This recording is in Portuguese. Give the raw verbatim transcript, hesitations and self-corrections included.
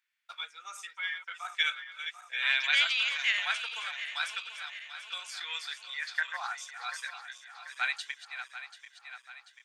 Mas mesmo assim foi, foi bacana. É, que mas acho que eu, mais que eu tô, mais que eu tô, mais que eu tô ansioso aqui, acho que é a Croácia. A Croácia aparentemente, aparentemente, aparentemente.